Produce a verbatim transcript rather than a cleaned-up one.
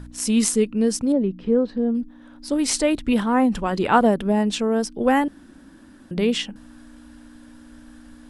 Seasickness nearly killed him, so he stayed behind while the other adventurers went to the foundation.